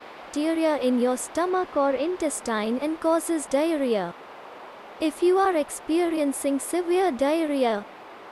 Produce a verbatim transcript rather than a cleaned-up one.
bacteria in your stomach or intestine and causes diarrhea. If you are experiencing severe diarrhea,